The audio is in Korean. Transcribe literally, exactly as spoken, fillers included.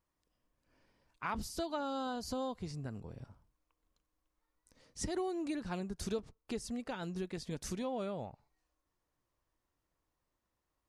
앞서가서 계신다는 거예요. 새로운 길을 가는데 두렵겠습니까? 안 두렵겠습니까? 두려워요.